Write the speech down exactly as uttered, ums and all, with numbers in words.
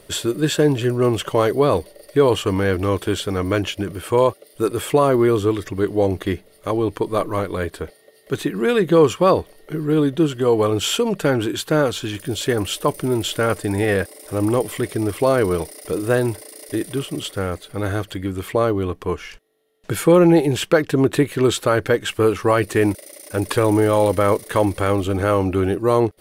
So that this engine runs quite well. You also may have noticed, and I mentioned it before, that the flywheel's a little bit wonky. I will put that right later. But it really goes well. It really does go well, and sometimes it starts, as you can see, I'm stopping and starting here, and I'm not flicking the flywheel, but then it doesn't start, and I have to give the flywheel a push. Before any Inspector Meticulous type experts write in and tell me all about compounds and how I'm doing it wrong,